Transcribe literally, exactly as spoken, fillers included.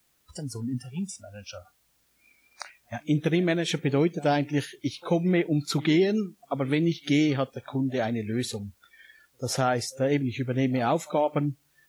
macht denn so ein Interimsmanager? Ja, Interimmanager bedeutet eigentlich, ich komme, um zu gehen, aber wenn ich gehe, hat der Kunde eine Lösung. Das heißt, eben, ich übernehme Aufgaben,